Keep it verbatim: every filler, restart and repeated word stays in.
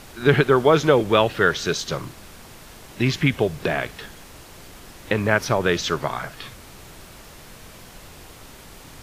there, there was no welfare system. These people begged, and that's how they survived.